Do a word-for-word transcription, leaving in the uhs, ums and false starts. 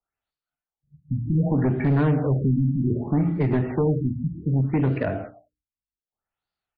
Le Punin est un pays de fruits et de siège des festivités locales.